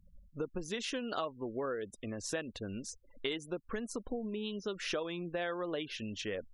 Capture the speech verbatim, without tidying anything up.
The position of the words in a sentence is the principal means of showing their relationship.